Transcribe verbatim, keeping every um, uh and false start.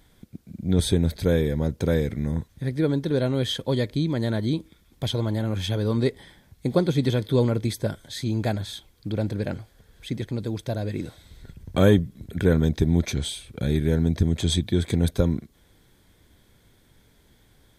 no sé, nos trae a mal traer, ¿no? Efectivamente, el verano es hoy aquí, mañana allí, pasado mañana no se sabe dónde. ¿En cuántos sitios actúa un artista sin ganas durante el verano? Sitios que no te gustara haber ido. Hay realmente muchos, hay realmente muchos sitios que no están